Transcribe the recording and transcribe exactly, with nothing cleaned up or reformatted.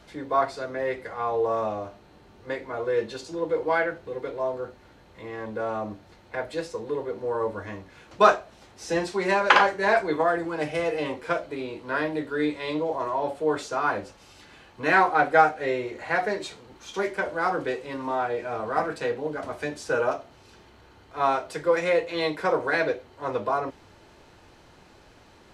few boxes I make, I'll uh, make my lid just a little bit wider, a little bit longer, and um, have just a little bit more overhang. But since we have it like that, we've already went ahead and cut the nine degree angle on all four sides. Now I've got a half inch straight cut router bit in my uh, router table, got my fence set up uh, to go ahead and cut a rabbet on the bottom.